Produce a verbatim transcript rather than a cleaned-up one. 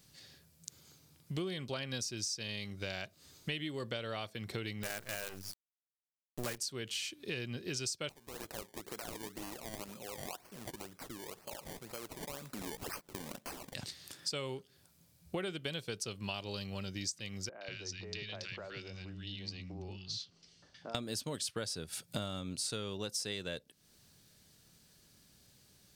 Boolean blindness is saying that maybe we're better off encoding that as light switch in, is a special data type that could either be on or off instead of true or false. Is that what you're saying? Yeah. So what are the benefits of modeling one of these things as, as a, a data type, type rather than, than reusing bools? Um, it's more expressive. Um, so let's say that